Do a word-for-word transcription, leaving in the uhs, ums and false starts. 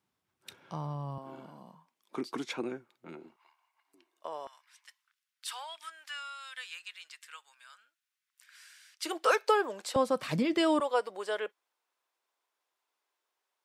어... 그, 그렇잖아요. 네. 어, 저분들의 얘기를 이제 들어보면 지금 똘똘 뭉쳐서 단일 대우로 가도 모자를